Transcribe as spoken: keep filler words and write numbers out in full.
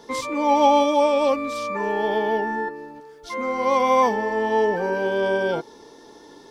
Snow on snow, snow